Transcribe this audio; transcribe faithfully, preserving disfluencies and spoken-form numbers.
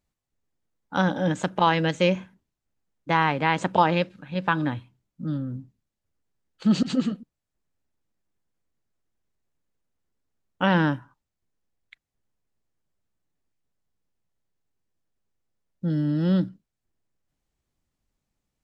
เออเออสปอยมาสิได้ได้สปอยให้ให้ฟังหน่อยอืมอ่าอืม